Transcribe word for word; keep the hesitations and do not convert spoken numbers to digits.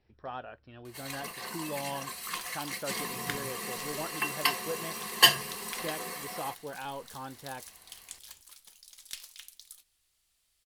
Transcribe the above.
product. You know, we've done that for too long. Time to start getting serious. So if we're wanting to do heavy equipment, check the software out, contact